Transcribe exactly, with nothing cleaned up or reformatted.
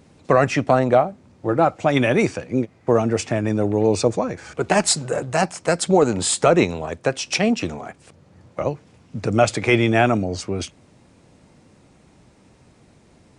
But aren't you playing God? We're not playing anything. We're understanding the rules of life. But that's, that's, that's more than studying life. That's changing life. Well, domesticating animals was